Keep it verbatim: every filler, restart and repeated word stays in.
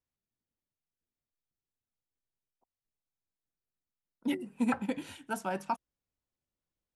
Das war jetzt fast